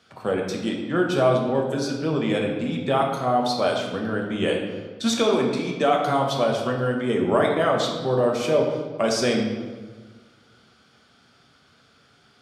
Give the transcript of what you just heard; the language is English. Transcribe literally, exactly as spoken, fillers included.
credit to get your jobs more visibility at Indeed.com slash Ringer NBA. Just go to Indeed.com slash Ringer NBA right now and support our show by saying